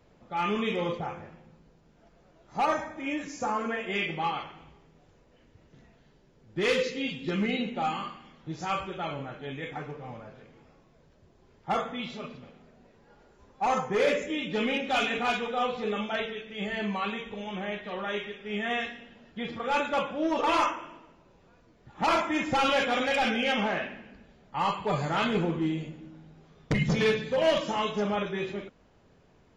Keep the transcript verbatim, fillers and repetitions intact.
कानूनी व्यवस्था है। हर तीन साल में एक बार देश की जमीन का हिसाब किताब होना चाहिए, लेखा जोखा होना चाहिए हर तीस वर्ष में। और देश की जमीन का लेखा जोखा, उसकी लंबाई कितनी है, मालिक कौन है, चौड़ाई कितनी है, किस प्रकार का पूरा हर तीस साल में करने का नियम है। आपको हैरानी होगी, पिछले सौ साल से हमारे देश में